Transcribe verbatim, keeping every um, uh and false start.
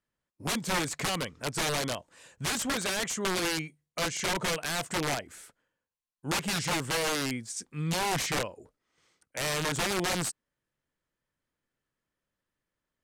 Winter is coming. That's all I know. This was actually a show called Afterlife. Ricky Gervais' new show. And there's only one